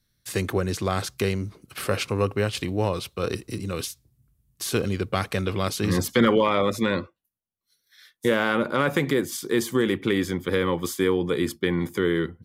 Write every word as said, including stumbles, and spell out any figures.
think when his last game of professional rugby actually was, but it, it, you know, it's certainly the back end of last season. It's been a while, hasn't it? Yeah, and, and I think it's it's really pleasing for him, obviously, all that he's been through